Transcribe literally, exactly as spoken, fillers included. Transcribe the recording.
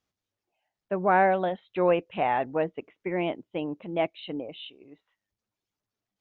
The wireless joypad was experiencing connection issues.